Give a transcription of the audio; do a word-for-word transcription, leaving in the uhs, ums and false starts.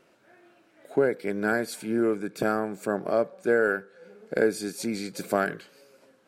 Quick, a nice view of the town from up there, as it's easy to find.